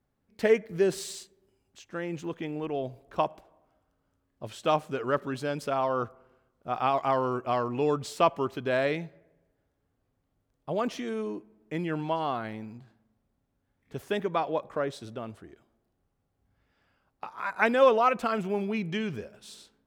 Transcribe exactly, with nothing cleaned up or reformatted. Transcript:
take this strange-looking little cup of stuff that represents our, uh, our, our, our Lord's Supper today, I want you in your mind to think about what Christ has done for you. I, I know a lot of times when we do this,